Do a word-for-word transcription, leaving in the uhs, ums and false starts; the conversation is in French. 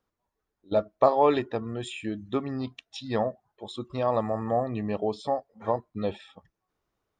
La parole est à Monsieur Dominique Tian, pour soutenir l'amendement numéro cent vingt-neuf.